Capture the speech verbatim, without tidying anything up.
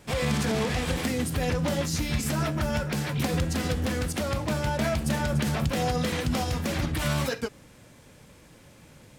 Hey Joe, everything's better when she's around. Can't wait till the parents go out of town. I fell in love with a girl at the